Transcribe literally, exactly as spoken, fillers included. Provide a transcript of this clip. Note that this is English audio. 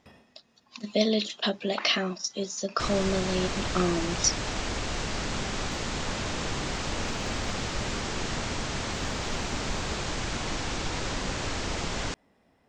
The village public house is the Colne Lane Arms.